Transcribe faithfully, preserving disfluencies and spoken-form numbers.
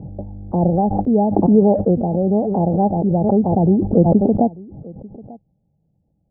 Argazkiak igo eta gero argazki bakoitzari etiketak